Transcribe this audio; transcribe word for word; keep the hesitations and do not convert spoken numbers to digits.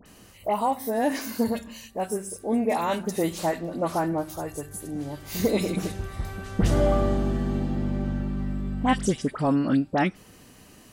Er hoffe, dass es ungeahnte Fähigkeiten noch einmal freisetzt in mir. Herzlich willkommen und danke